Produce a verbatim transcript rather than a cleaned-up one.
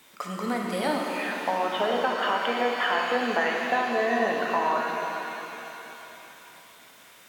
궁금한데요. 어, 저희가 가기를 잡은 날짜는 어,